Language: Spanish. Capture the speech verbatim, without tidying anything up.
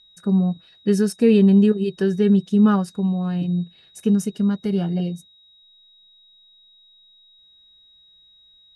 como de esos que vienen dibujitos de Mickey Mouse, como en, es que no sé qué material es.